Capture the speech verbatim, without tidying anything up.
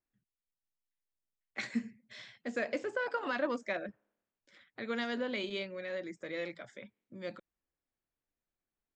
Eso, esa estaba como más rebuscada. Alguna vez lo leí en una de la historia del café. Me